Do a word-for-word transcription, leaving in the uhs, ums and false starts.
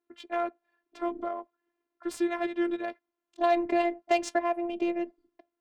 reaching out, Tombo. Christina, how you doing today? I'm good. Thanks for having me, David.